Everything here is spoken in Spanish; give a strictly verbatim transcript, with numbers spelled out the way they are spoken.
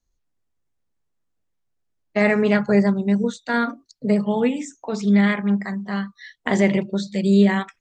Claro, mira, pues a mí me gusta de hobbies cocinar, me encanta hacer repostería,